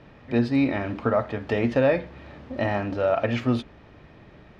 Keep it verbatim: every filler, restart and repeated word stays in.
Busy and productive day today, and uh, I just was